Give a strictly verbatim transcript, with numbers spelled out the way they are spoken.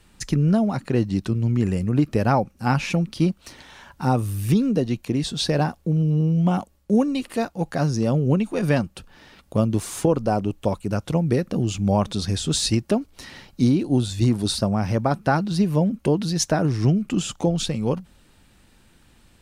que não acreditam no milênio literal acham que a vinda de Cristo será uma única ocasião, um único evento. Quando for dado o toque da trombeta, os mortos ressuscitam e os vivos são arrebatados e vão todos estar juntos com o Senhor